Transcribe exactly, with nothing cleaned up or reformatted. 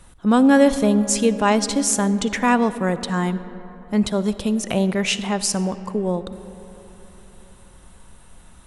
Among other things, he advised his son to travel for a time, until the king's anger should have somewhat cooled.